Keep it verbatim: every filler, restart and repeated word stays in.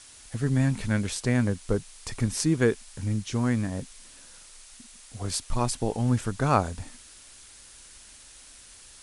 Every man can understand it, but to conceive it and enjoy it was possible only for God.